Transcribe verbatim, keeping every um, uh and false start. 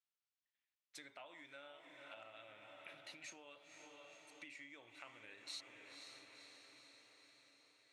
这个岛屿呢，呃，听说必须用他们的